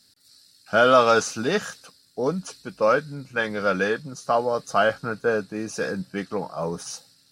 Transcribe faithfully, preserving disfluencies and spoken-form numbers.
Helleres Licht und bedeutend längere Lebensdauer zeichnete diese Entwicklung aus.